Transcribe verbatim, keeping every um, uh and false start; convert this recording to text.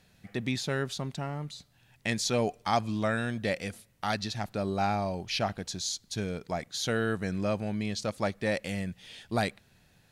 to be served sometimes. And so I've learned that if I just have to allow Shaka to to like serve and love on me and stuff like that, and like